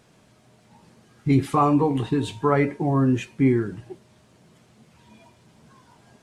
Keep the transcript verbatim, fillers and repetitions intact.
He fondled his bright orange beard.